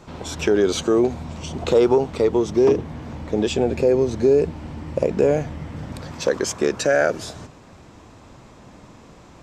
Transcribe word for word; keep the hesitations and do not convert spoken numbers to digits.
Security of the screw. Some cable. Cable is good. Condition of the cable is good. Back there. Check the skid tabs.